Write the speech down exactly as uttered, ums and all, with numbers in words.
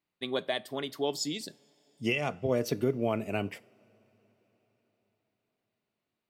with that twenty twelve season. Yeah, boy, it's a good one. And I'm